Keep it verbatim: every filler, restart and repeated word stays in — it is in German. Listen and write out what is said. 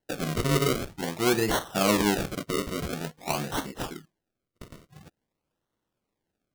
Mongolia, Saudi,